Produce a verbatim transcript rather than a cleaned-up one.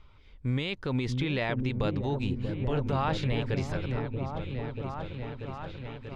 में chemistry lab दी बदबू गी बर्दाश्त नेईं करी सकदा।